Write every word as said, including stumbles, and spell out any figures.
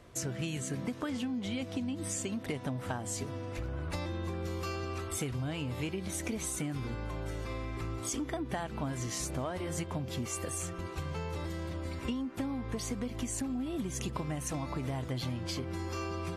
Sorriso depois de um dia que nem sempre é tão fácil. Ser mãe é ver eles crescendo, se encantar com as histórias e conquistas. E então perceber que são eles que começam a cuidar da gente.